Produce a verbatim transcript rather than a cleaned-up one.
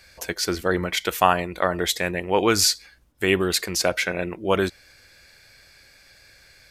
politics has very much defined our understanding. What was Weber's conception, and what is